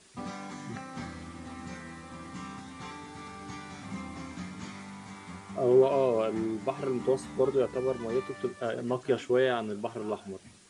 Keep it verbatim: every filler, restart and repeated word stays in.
هو اه البحر المتوسط برضو يعتبر ميته بتبقى نقية شوية عن البحر الأحمر.